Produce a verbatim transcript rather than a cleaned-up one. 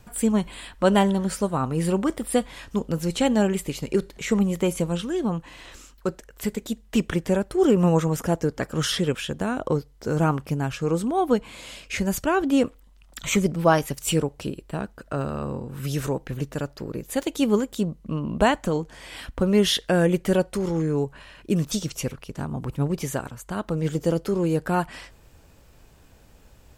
цими банальними словами. І зробити це ну, надзвичайно реалістично. І от що мені здається важливим, от це такий тип літератури, ми можемо сказати, от так розширивши да, от рамки нашої розмови, що насправді, що відбувається в ці роки так, в Європі, в літературі, це такий великий бетл поміж літературою, і не тільки в ці роки, да, мабуть, мабуть і зараз, да, поміж літературою, яка